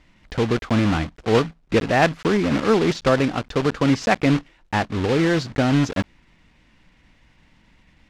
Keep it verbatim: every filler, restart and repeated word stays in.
October twenty-ninth, or get it ad-free and early starting October twenty-second at Lawyers, Guns, and